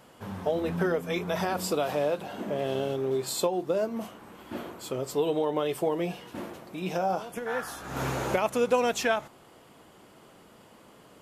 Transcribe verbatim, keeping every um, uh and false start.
only pair of eight and a halfs that I had, and we sold them, so that's a little more money for me. Yeehaw! Off to the donut shop.